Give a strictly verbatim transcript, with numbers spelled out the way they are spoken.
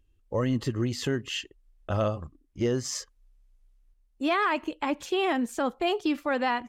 oriented research uh, is? Yeah, I, I can. So thank you for that